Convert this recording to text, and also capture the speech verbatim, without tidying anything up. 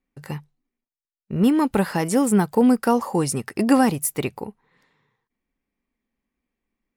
Мимо проходил знакомый колхозник и говорит старику: